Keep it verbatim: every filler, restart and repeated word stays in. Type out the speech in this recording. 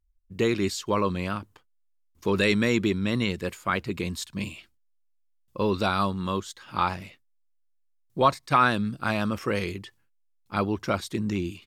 daily swallow me up, for they may be many that fight against me. O thou Most High, what time I am afraid, I will trust in thee.